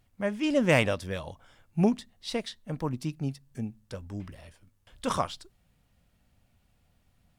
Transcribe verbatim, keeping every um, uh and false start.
Maar willen wij dat wel? Moet seks en politiek niet een taboe blijven? Te gast